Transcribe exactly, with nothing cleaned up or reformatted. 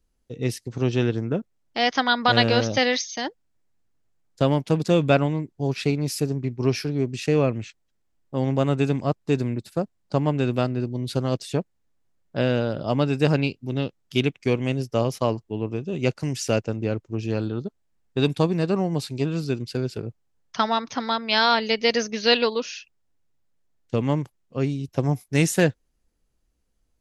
eski projelerinde. E, tamam, bana Ee, gösterirsin. tamam, tabii tabii, ben onun o şeyini istedim, bir broşür gibi bir şey varmış. Onu bana dedim at dedim lütfen. Tamam dedi, ben dedi bunu sana atacağım. Ee, ama dedi hani bunu gelip görmeniz daha sağlıklı olur dedi. Yakınmış zaten diğer proje yerleri de. Dedim tabii, neden olmasın, geliriz dedim seve seve. Tamam tamam ya, hallederiz, güzel olur. Tamam, ay tamam, neyse.